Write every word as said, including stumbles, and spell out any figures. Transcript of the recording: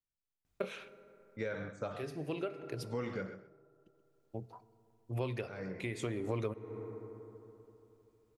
جامد كان صح. اسمه فولجر، كان اسمه فولجر. فولجا. ايوه. اوكي سوري، فولجا.